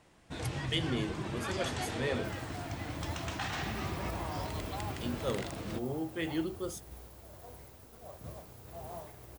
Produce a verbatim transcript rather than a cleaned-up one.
Menino, você gosta de cinema? Então, no período que você